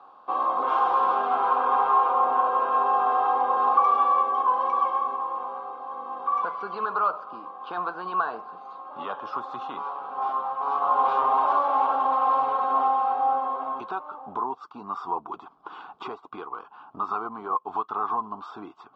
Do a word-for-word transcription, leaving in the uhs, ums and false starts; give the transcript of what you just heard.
Подсудимый Бродский, чем вы занимаетесь? Я пишу стихи. Итак, Бродский на свободе. Часть первая. Назовем ее «В отраженном свете».